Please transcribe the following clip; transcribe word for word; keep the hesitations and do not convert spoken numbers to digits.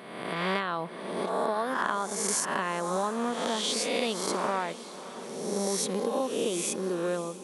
Now, fall out of the sky one more precious thing to art, the most beautiful face in the world.